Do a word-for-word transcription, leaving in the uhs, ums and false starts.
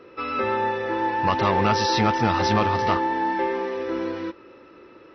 また同じしがつが始まるはずだ。